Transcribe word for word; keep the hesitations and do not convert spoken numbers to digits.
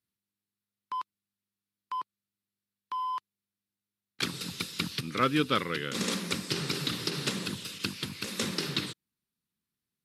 Ràdio Tàrrega.